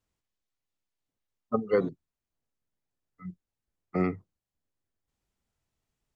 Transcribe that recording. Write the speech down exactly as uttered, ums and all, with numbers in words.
بجد. مم.